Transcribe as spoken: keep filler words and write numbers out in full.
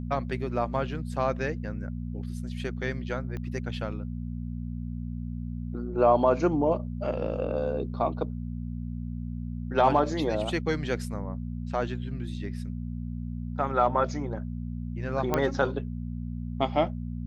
Tamam peki o lahmacun sade yani ortasına hiçbir şey koyamayacaksın ve pide kaşarlı. Lahmacun mu? Ee, kanka lahmacun içine ya. Hiçbir şey koymayacaksın ama. Sadece dümdüz yiyeceksin. Tamam lahmacun yine. Yine lahmacun mu? Aha.